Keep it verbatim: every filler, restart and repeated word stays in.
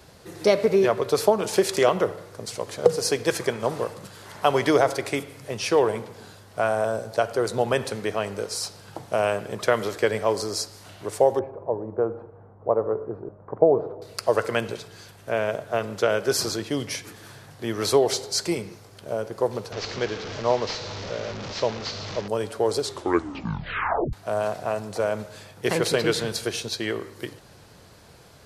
Deputy. Yeah, but there's four hundred fifty under construction. That's a significant number. And we do have to keep ensuring uh, that there's momentum behind this uh, in terms of getting houses refurbished or rebuilt, whatever is proposed or recommended. Uh, and uh, this is a hugely resourced scheme. Uh, the government has committed enormous um, sums of money towards this. Correct. Uh, and um, if Thank you're saying you. there's an insufficiency, you're be